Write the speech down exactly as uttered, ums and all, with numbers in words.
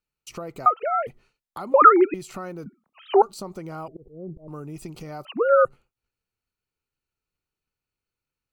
strikeout. I'm wondering if he's trying to sort something out with Aaron Bummer and Ethan Katz.